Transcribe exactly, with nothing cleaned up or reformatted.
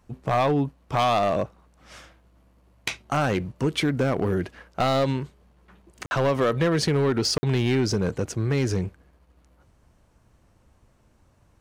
Pau pa. I butchered that word. Um, however, I've never seen a word with so many U's in it. That's amazing.